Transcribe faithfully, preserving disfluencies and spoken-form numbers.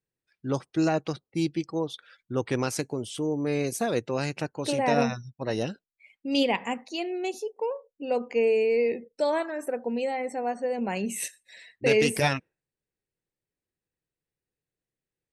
Los platos típicos, lo que más se consume, ¿sabe? Todas estas cositas Claro. por allá. Mira, aquí en México, lo que toda nuestra comida es a base de maíz. De Es picar